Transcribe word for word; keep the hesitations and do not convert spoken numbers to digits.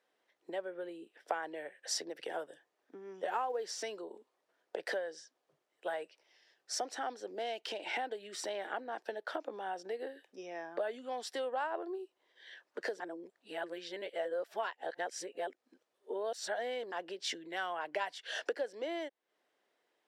never really find their significant other. Mm-hmm. They're always single because, like, sometimes a man can't handle you saying, I'm not finna compromise, nigga. Yeah. But are you gonna still ride with me? Because I don't, yeah, I fight. I got sick. I get you now. I got you. Because men,